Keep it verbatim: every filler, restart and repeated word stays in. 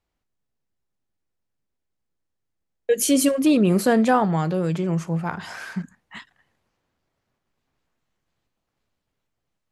就亲兄弟明算账嘛，都有这种说法。